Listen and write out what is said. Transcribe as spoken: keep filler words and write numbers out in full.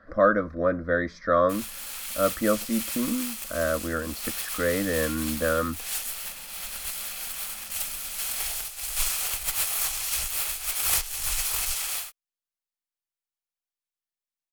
part of one very strong uh, P L C team. Uh, we were in sixth grade, and um,